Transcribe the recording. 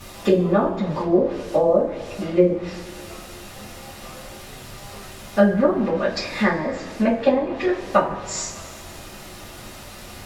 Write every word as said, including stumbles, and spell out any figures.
cannot go or live. A robot has mechanical parts.